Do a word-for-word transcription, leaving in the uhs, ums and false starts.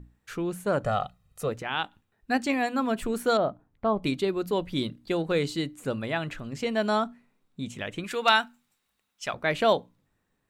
出色的作家。那既然那么出色，到底这部作品又会是怎么样呈现的呢？一起来听说吧。小怪兽